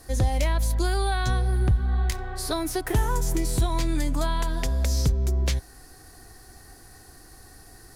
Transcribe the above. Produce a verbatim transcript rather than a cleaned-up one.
Заря всплыла, солнце красный сонный глаз.